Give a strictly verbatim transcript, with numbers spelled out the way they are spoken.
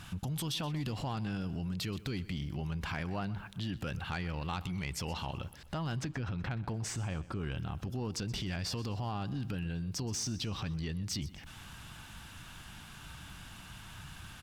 工作效率的话呢，我们就对比我们台湾、日本还有拉丁美洲好了。当然这个很看公司还有个人啊，不过整体来说的话，日本人做事就很严谨。